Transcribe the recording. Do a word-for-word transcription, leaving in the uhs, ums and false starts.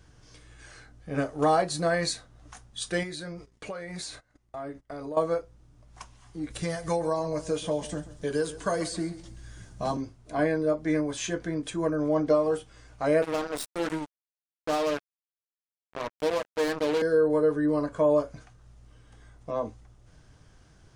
And it rides nice, stays in place. I, I love it. You can't go wrong with this holster. It is pricey. Um, I ended up being with shipping two hundred one dollars. I added on this thirty dollar uh, bullet bandolier, or whatever you want to call it. Um,